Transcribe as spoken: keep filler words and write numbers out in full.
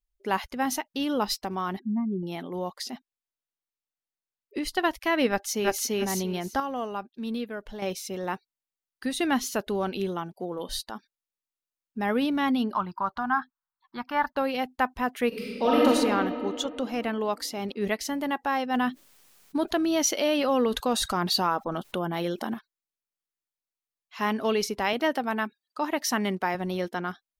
lähtevänsä illastamaan Manningien luokse. Ystävät kävivät siis, siis Manningien talolla Miniver Placella kysymässä tuon illan kulusta. Marie Manning oli kotona ja kertoi, että Patrick oli tosiaan kutsuttu heidän luokseen yhdeksäntenä päivänä, mutta mies ei ollut koskaan saapunut tuona iltana. Hän oli sitä edeltävänä kahdeksannen päivän iltana